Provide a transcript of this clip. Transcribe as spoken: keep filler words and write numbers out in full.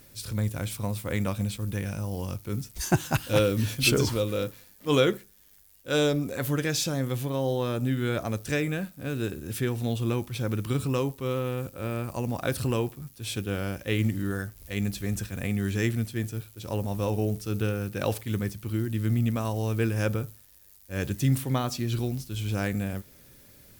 Dus het gemeentehuis verandert voor één dag in een soort D H L-punt. Uh, um, dat is wel, uh, wel leuk. Um, en voor de rest zijn we vooral uh, nu uh, aan het trainen. Uh, de, de, veel van onze lopers hebben de bruggenlopen uh, allemaal uitgelopen. Tussen de één uur eenentwintig en één uur zevenentwintig. Dus allemaal wel rond de, de elf kilometer per uur die we minimaal uh, willen hebben. Uh, de teamformatie is rond. Dus we zijn uh,